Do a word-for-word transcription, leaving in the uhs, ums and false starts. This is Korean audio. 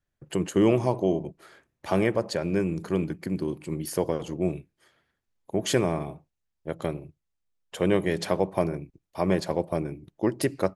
좀 조용하고 방해받지 않는 그런 느낌도 좀 있어가지고 그 혹시나 약간 저녁에 작업하는 밤에 작업하는 꿀팁